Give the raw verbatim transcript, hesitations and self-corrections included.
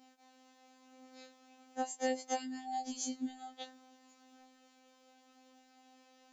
Поставь таймер на десять минут.